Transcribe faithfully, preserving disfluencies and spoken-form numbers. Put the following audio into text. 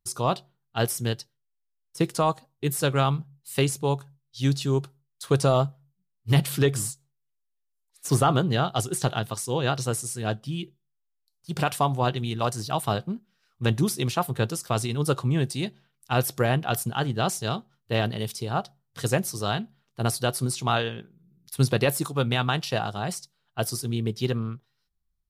Discord als mit TikTok, Instagram, Facebook, YouTube, Twitter, Netflix zusammen, ja, also ist halt einfach so, ja, das heißt, es ist ja die, die Plattform, wo halt irgendwie Leute sich aufhalten. Und wenn du es eben schaffen könntest, quasi in unserer Community als Brand, als ein Adidas, ja, der ja ein N F T hat, präsent zu sein, dann hast du da zumindest schon mal, zumindest bei der Zielgruppe, mehr Mindshare erreicht, als du es irgendwie mit jedem